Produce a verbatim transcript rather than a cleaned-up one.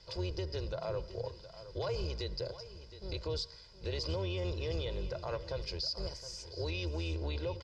we did in the Arab world. Why he did that? Mm. Because there is no un union in the Arab countries. Yes. We, we, we look